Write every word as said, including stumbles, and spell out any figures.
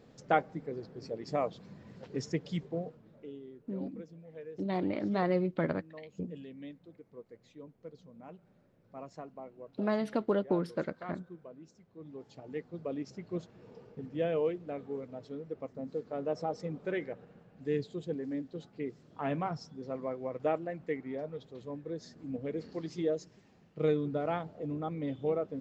tácticas especializados. Este equipo eh, de hombres y mujeres tiene elementos de protección personal para salvaguardar los cascos balísticos, los chalecos balísticos. El día de hoy la gobernación del departamento de Caldas hace entrega de estos elementos que, además de salvaguardar la integridad de nuestros hombres y mujeres policías, redundará en una mejor atención